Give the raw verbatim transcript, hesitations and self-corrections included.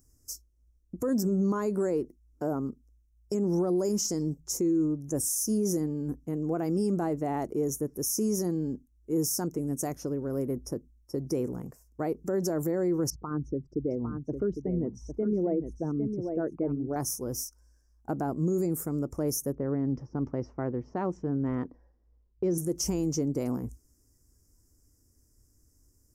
birds migrate um, in relation to the season. And what I mean by that is that the season is something that's actually related to, to day length, right? Birds are very responsive to day length. The first thing that stimulates them to start getting restless about moving from the place that they're in to someplace farther south than that is the change in day length.